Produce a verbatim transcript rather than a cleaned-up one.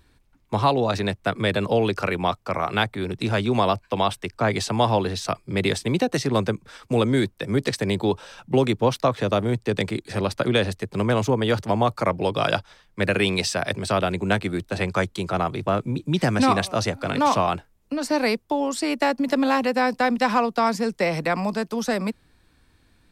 Mä haluaisin, että meidän Olli-Kari-makkara näkyy nyt ihan jumalattomasti kaikissa mahdollisissa medioissa. Niin mitä te silloin te mulle myytte? Myyttekö te niin kuin blogipostauksia tai myytte jotenkin sellaista yleisesti, että no meillä on Suomen johtava makkarablogaaja meidän ringissä, että me saadaan niin kuin näkyvyyttä sen kaikkiin kanaviin, vai mi- mitä mä no, siinä asiakkaana no, saan? No se riippuu siitä, että mitä me lähdetään tai mitä halutaan sillä tehdä, mutta useimmit